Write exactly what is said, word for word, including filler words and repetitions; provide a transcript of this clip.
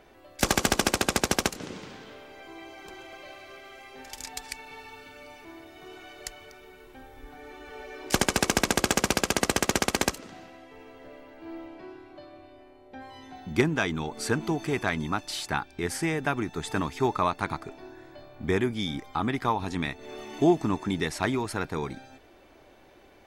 現代の戦闘形態にマッチした エスエーダブリュー としての評価は高く、ベルギー、アメリカをはじめ多くの国で採用されており、